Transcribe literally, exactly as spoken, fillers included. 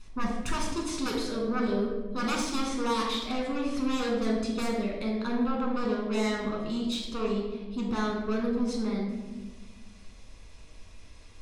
With twisted slips of willow, Odysseus lashed every three of them together, and under the middle ram of each three he bound one of his men.